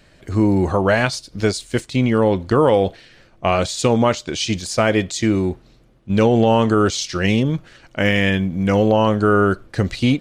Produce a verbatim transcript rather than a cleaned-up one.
who harassed this fifteen-year-old girl uh, so much that she decided to no longer stream and no longer compete